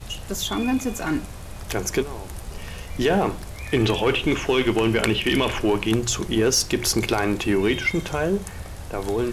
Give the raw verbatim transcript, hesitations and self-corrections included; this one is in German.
Das schauen wir uns jetzt an. Ganz genau. Ja, in der heutigen Folge wollen wir eigentlich wie immer vorgehen. Zuerst gibt es einen kleinen theoretischen Teil. Da wollen